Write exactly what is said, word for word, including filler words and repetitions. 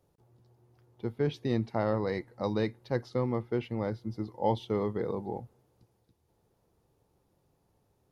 To fish the entire lake, a Lake Texoma fishing license is also available.